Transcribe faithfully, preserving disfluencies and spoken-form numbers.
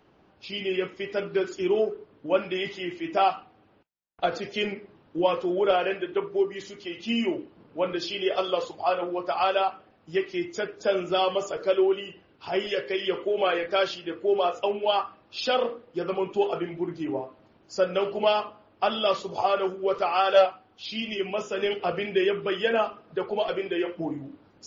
shine ya fitar da tsiro wanda yake fita a cikin wato wuraren da dabbobi suke kiyo wanda shine Allah subhanahu wata'ala yake caccanza masa kaloli har ya kai ya koma ya tashi da koma tsanwa shar ya zamanto abin burgewa. Sannan kuma Allah subhanahu wata'ala shine masanin abin da ya bayyana da kuma abin da ya koyu.